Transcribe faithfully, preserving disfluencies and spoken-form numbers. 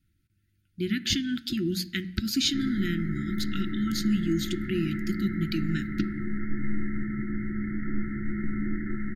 Directional cues and positional landmarks are also used to create the cognitive map.